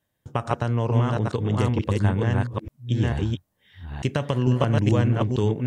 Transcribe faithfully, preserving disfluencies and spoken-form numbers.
kesepakatan norma untuk menjadi pegangan. Iya, kita perlu panduan untuk